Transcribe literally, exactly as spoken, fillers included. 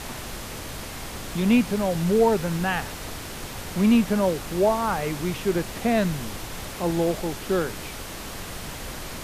You need to know more than that. We need to know why we should attend a local church.